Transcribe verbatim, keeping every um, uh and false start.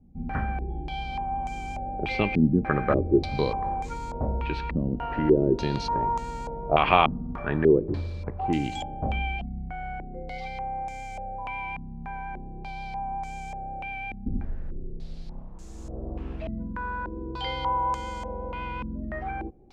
There's something different about this book. Just call it P I's instinct. Aha! I knew it. A key.